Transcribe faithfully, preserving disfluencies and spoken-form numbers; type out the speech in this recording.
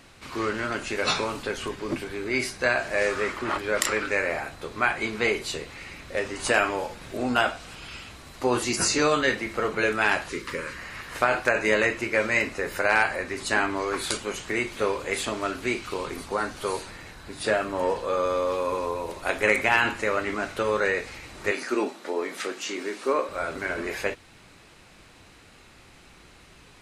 Ognuno ci racconta il suo punto di vista eh, del cui bisogna prendere atto, ma invece eh, diciamo una posizione di problematica fatta dialetticamente fra eh, diciamo, il sottoscritto e Sommalvico in quanto diciamo, eh, aggregante o animatore del gruppo Infocivico, almeno agli effetti